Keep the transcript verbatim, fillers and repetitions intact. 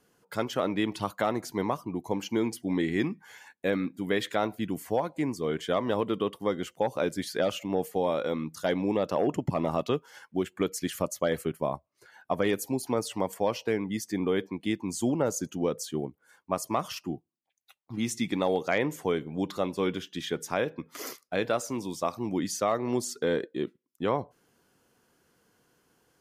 kannst du an dem Tag gar nichts mehr machen, du kommst nirgendwo mehr hin, ähm, du weißt gar nicht, wie du vorgehen sollst, ja, wir haben heute darüber gesprochen, als ich das erste Mal vor ähm, drei Monate Autopanne hatte, wo ich plötzlich verzweifelt war. Aber jetzt muss man sich mal vorstellen, wie es den Leuten geht in so einer Situation. Was machst du? Wie ist die genaue Reihenfolge? Woran solltest du dich jetzt halten? All das sind so Sachen, wo ich sagen muss, äh, ja,